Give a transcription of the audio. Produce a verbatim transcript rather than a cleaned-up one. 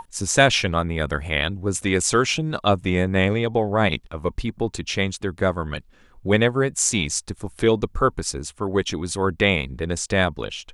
Secession, on the other hand, was the assertion of the inalienable right of a people to change their government whenever it ceased to fulfill the purposes for which it was ordained and established.